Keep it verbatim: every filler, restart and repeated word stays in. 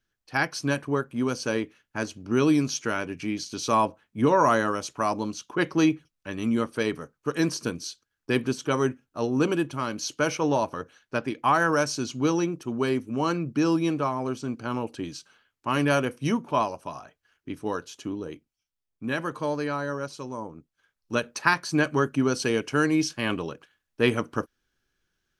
Tax Network U S A has brilliant strategies to solve your I R S problems quickly and in your favor. For instance, they've discovered a limited-time special offer that the I R S is willing to waive one billion dollars in penalties. Find out if you qualify before it's too late. Never call the I R S alone. Let Tax Network U S A attorneys handle it. They have